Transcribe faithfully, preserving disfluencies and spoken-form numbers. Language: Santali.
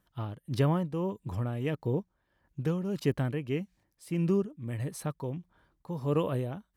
ᱟᱨ ᱡᱟᱣᱟᱭ ᱫᱚ ᱜᱷᱚᱲᱟᱭᱮᱭᱟ ᱠᱚ ᱫᱟᱹᱣᱲᱟᱹ ᱪᱮᱛᱟᱱ ᱨᱮᱜᱮ ᱥᱤᱸᱫᱩᱨ ᱢᱮᱲᱦᱮᱫ ᱥᱟᱠᱚᱢ ᱠᱚ ᱦᱚᱨᱚᱜ ᱟᱭᱟ ᱾